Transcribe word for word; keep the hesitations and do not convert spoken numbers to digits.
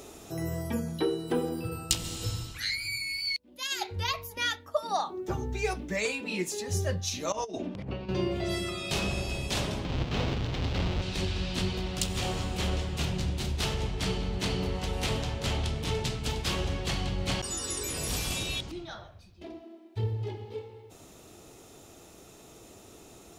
Dad, that's not cool! Don't be a baby, it's just a joke. You know what to do.